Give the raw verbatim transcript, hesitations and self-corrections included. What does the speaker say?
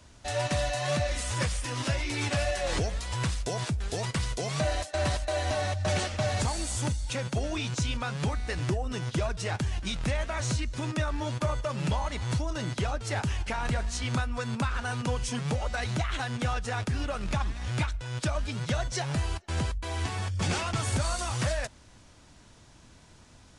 Hey, sexy lady. 오, 오, 오, 오. 성숙해 보이지만 놀 땐 노는 여자. 이때다 싶으면 묶었던 머리 푸는 여자. 가렸지만 웬만한 노출보다 야한 여자. 그런 감각적인 여자 나는 선호해.